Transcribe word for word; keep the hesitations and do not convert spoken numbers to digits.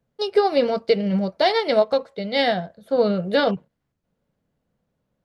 に興味持ってるのにもったいないね、若くてね。そう、じゃあ、